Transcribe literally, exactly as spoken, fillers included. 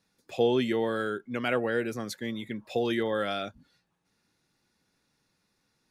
pull your, no matter where it is on the screen, you can pull your uh,